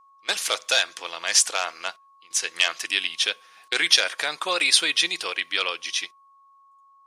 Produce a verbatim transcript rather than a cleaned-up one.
Nel frattempo la maestra Anna, insegnante di Alice, ricerca ancora i suoi genitori biologici.